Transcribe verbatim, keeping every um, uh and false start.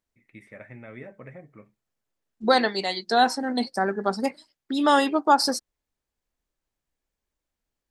que hicieras en Navidad, por ejemplo. Bueno, mira, yo te voy a ser honesta. Lo que pasa es que mi mamá y mi papá se